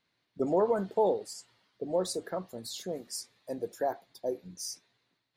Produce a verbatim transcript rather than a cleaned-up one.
The more one pulls, the more circumference shrinks and the trap tightens.